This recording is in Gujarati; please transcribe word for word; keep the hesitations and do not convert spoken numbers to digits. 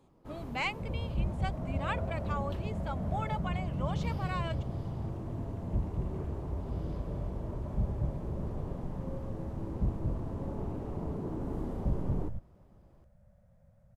હું બેંકની હિંસક ધિરાણ પ્રથાઓથી સંપૂર્ણપણે રોષે ભરાયો છું.